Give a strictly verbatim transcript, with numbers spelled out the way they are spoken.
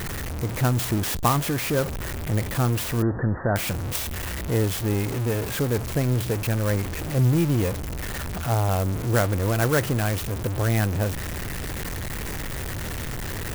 It comes through sponsorship, and it comes through concessions, is the, the sort of things that generate immediate um, revenue. And I recognize that the brand has